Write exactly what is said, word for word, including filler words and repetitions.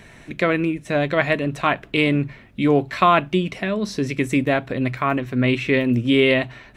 You're going to need to go ahead and type in your card details. So as you can see there, put in the card information, the year,